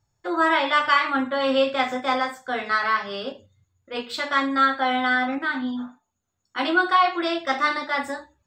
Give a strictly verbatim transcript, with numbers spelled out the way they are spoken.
उभा राहिला काय म्हणतोय हे त्याचं त्यालाच कळणार आहे, प्रेक्षकांना कळणार नाही. आणि मग काय पुढे कथानकाचं,